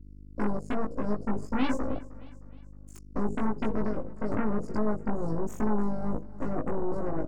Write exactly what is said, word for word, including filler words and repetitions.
and I thought I can snooze it. I thought that it, it would stay with me somewhere out in the middle